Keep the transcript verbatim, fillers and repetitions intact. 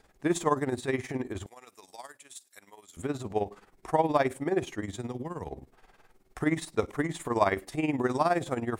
This organization is one of the largest and most visible pro-life ministries in the world. Priest, the Priest for Life team relies on your